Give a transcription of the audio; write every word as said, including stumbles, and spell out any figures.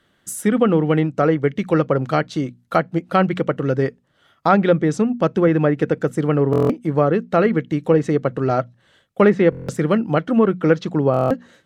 சிறுவன் ஒருவனின் தலை வெட்டி கொள்ளப்படும் காட்சி காண்பிக்கப்பட்டுள்ளது. ஆங்கிலம் பேசும் பத்து வயது மதிக்கத்தக்க சிறுவன் ஒருவன் இவ்வாறு தலை வெட்டி கொலை செய்யப்பட்டுள்ளார். கொலை செய்யப்பட்ட சிறுவன் மற்றொரு கிளர்ச்சி குழுவாக